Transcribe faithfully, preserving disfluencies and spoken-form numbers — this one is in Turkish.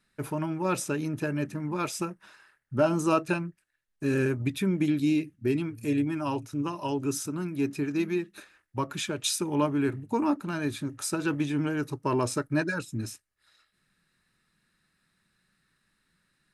telefonum varsa, internetim varsa ben zaten e, bütün bilgiyi benim elimin altında algısının getirdiği bir bakış açısı olabilir. Bu konu hakkında ne için kısaca bir cümleyle toparlasak ne dersiniz?